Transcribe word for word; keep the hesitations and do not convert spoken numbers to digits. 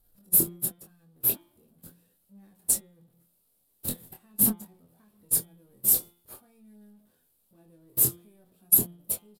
some type of practice, whether it's prayer, whether it's prayer plus meditation,